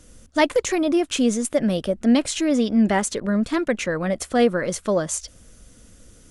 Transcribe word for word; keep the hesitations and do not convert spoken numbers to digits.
Like the trinity of cheeses that make it, the mixture is eaten best at room temperature when its flavor is fullest.